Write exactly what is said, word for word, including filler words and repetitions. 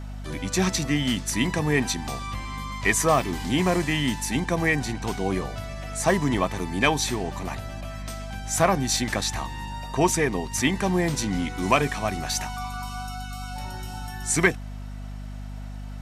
じゅうはちディーイー ツインカムエンジンも エスアールにじゅうディーイー ツインカムエンジンと同様細部にわたる見直しを行い、さらに進化した高性能ツインカムエンジンに生まれ変わりました。すべて